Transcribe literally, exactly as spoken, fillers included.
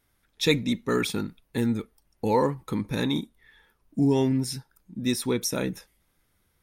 check the person and or company who owns this website.